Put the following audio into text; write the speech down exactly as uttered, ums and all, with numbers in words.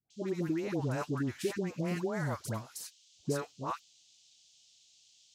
would even be able to help reduce shipping and warehouse costs. So, what?